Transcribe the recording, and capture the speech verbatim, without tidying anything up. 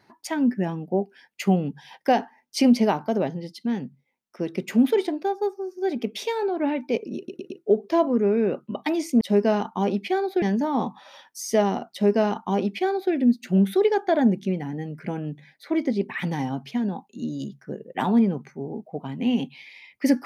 합창교향곡, 종. 그러니까 지금 제가 아까도 말씀드렸지만 그 이렇게 종소리처럼 따다다다다 이렇게 피아노를 할 때 이 이 이 옥타브를 많이 쓰면 저희가 아 이 피아노 소리 나면서 진짜 저희가 '아 이 피아노 소리를 들으면서 종소리 같다.'라는 느낌이 나는 그런 소리들이 많아요, 피아노 이 그 라흐마니노프 곡 안에. 그래서